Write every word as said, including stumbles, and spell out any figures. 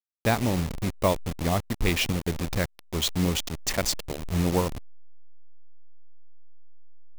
At that moment he felt that the occupation of a detective was the most detestable in the world.